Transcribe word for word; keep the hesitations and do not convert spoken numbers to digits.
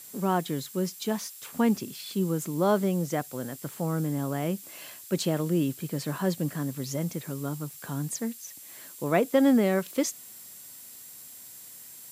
Rogers was just twenty. She was loving Zeppelin at the Forum in L A, but she had to leave because her husband kind of resented her love of concerts. Well, right then and there, fist